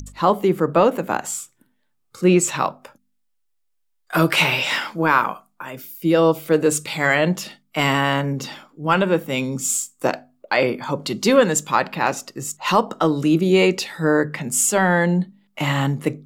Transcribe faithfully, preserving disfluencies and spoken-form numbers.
healthy for both of us. Please help. Okay, wow. I feel for this parent. And one of the things that I hope to do in this podcast is help alleviate her concern and the